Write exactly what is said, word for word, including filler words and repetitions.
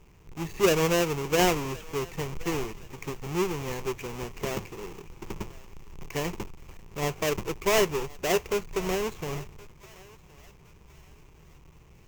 You see, I don't have any values for ten periods because the moving average are not calculated. Okay? Now if I apply this, dot plus the minus one,